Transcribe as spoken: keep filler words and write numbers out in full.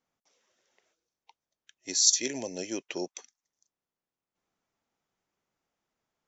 из фильма на ютуб